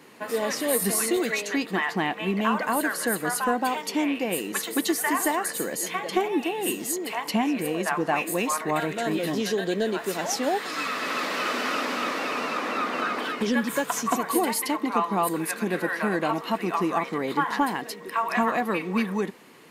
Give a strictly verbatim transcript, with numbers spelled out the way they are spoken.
The sewage treatment plant remained out of service for about ten days, which is disastrous. ten days. ten days without wastewater treatment. Of course, technical problems could have occurred on a publicly operated plant. However, we would